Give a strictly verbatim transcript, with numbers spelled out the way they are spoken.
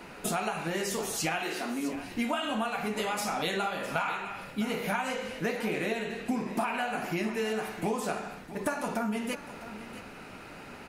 Usar las redes sociales, amigos. Igual nomás la gente va a saber la verdad y dejar de, de querer culparle a la gente de las cosas. Está totalmente